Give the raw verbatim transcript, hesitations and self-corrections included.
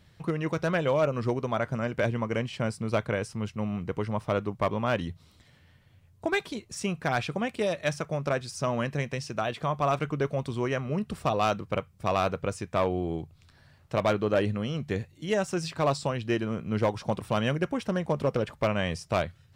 que o Nico até melhora. No jogo do Maracanã ele perde uma grande chance nos acréscimos num, depois de uma falha do Pablo Mari. Como é que se encaixa? Como é que é essa contradição entre a intensidade, que é uma palavra que o Deconto usou e é muito falado pra, falada para citar o trabalho do Odair no Inter, e essas escalações dele no, nos jogos contra o Flamengo e depois também contra o Atlético Paranaense, Thay?